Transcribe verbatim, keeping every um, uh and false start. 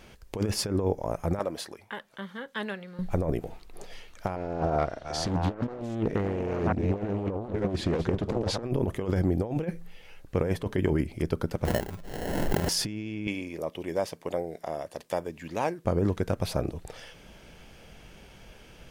puedes hacerlo anonymously. Uh, uh-huh. Anónimo. Anónimo. Uh, si llaman eh, nueve uno uno y dicen, ok, esto está pasando, no quiero dejar mi nombre, pero esto que yo vi y esto que está pasando. Si la autoridad se puedan uh, tratar de ayudar para ver lo que está pasando.